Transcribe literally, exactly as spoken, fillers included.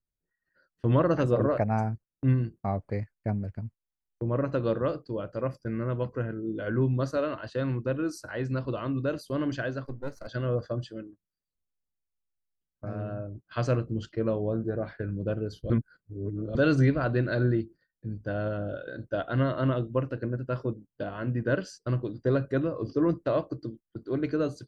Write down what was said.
في مرة بقول لك تجرأت. انا. امم اه اوكي، كمل كمل. في مرة تجرأت واعترفت إن أنا بكره العلوم مثلا عشان المدرس عايز ناخد عنده درس وأنا مش عايز آخد درس عشان أنا ما بفهمش منه. ايوه. فحصلت مشكلة ووالدي راح للمدرس و- والمدرس جه بعدين قال لي: انت انت انا انا اجبرتك ان انت تاخد عندي درس؟ انا قلت لك كده؟ قلت له: انت اه كنت بتقول لي كده، بس